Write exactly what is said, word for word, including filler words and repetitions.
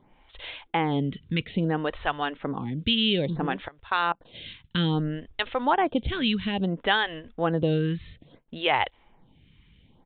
and mixing them with someone from R and B or mm-hmm. someone from pop. Um, and from what I could tell, you haven't done one of those yet.